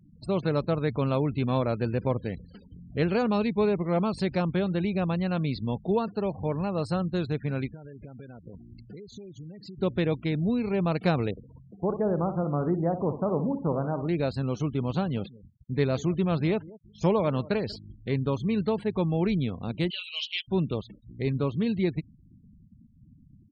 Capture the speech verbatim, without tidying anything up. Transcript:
Dos de la tarde con la última hora del deporte. El Real Madrid puede proclamarse campeón de Liga mañana mismo, cuatro jornadas antes de finalizar el campeonato. Eso es un éxito, pero que muy remarcable, porque además al Madrid le ha costado mucho ganar ligas en los últimos años. De las últimas diez, solo ganó tres. En dos mil doce con Mourinho, aquella de los diez puntos. En dos mil diez